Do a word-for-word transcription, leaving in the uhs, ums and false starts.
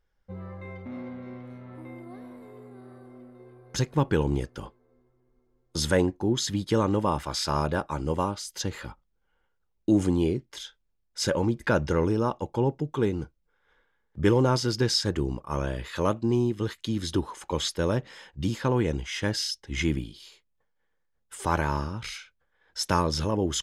Překvapilo mě to. Zvenku svítila nová fasáda a nová střecha. Uvnitř se omítka drolila okolo puklin. Bylo nás zde sedm, ale chladný, vlhký vzduch v kostele dýchalo jen šest živých. Farář stál s hlavou